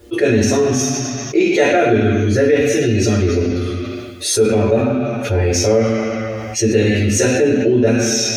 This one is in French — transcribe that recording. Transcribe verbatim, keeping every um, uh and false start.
toute connaissance est capable de vous avertir les uns les autres. Cependant, frères et sœurs, c'est avec une certaine audace